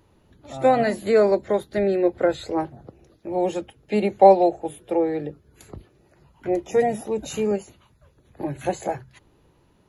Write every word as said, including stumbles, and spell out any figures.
Что а... она сделала? Просто мимо прошла. Вы уже тут переполох устроили. Ничего не случилось. Ой, пошла.